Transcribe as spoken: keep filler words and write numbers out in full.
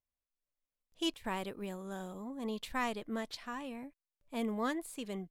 He tried it real low, and he tried it much higher, and once even